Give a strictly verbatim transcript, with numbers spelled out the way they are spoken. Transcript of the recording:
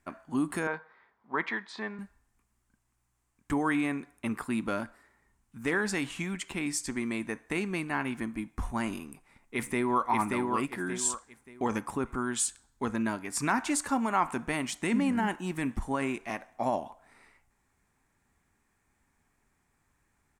Luka, Richardson, Dorian, and Kleber, there's a huge case to be made that they may not even be playing if they were on the were, Lakers if they were, if they were, or the Clippers or the Nuggets. Not just coming off the bench, they may mm-hmm. not even play at all.